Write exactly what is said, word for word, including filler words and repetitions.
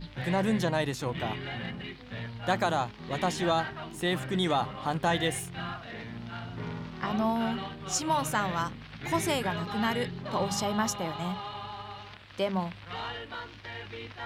なくなるんじゃないでしょうか。だから私は制服には反対です。あのシモンさんは個性がなくなるとおっしゃいましたよね。でも